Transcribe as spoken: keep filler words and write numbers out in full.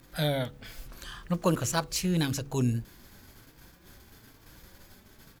เอ่อรบกวนขอทราบชื่อนามสกุล